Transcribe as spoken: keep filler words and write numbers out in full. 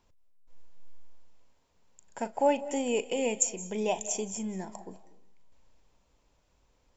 какой ты эти блядь иди нахуй